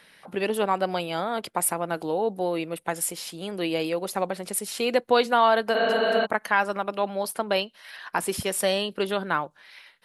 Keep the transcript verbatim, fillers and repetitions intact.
o primeiro Jornal da Manhã, que passava na Globo, e meus pais assistindo, e aí eu gostava bastante de assistir, e depois, na hora da- de ir pra casa, na hora do almoço também, assistia sempre o jornal.